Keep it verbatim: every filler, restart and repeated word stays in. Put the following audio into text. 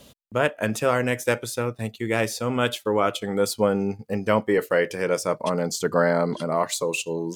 But until our next episode, thank you guys so much for watching this one. And don't be afraid to hit us up on Instagram and our socials.